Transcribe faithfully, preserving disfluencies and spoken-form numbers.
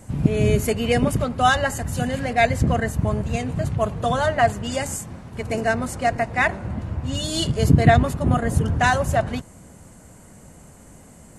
Eh, seguiremos con todas las acciones legales correspondientes por todas las vías que tengamos que atacar y esperamos como resultado se aplique